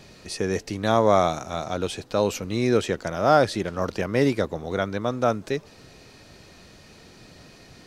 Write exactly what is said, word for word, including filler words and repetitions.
se destinaba a, a los Estados Unidos y a Canadá, es decir, a Norteamérica como gran demandante.